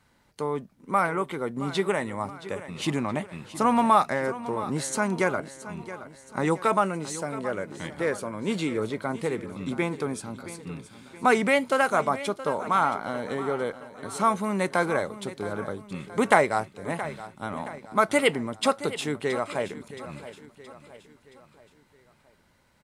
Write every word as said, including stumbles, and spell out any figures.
とまあロケがにじぐらいに終わって、うん、昼のね、うん、そのまま、えー、と日産ギャラリー、うん、横浜の日産ギャラリーで、はい、そのにじゅうよじかんテレビのイベントに参加する、うん、まあイベントだからまあちょっとまあ営業でさんぷんネタぐらいをちょっとやればいい、うん、舞台があってね、あのまあテレビもちょっと中継が入るみたいな、うん